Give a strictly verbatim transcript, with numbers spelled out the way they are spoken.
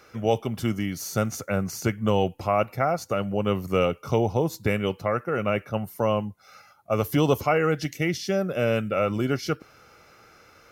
Welcome to the Sense and Signal podcast. I'm one of the co-hosts, Daniel Tarker, and I come from uh, the field of higher education and uh, leadership.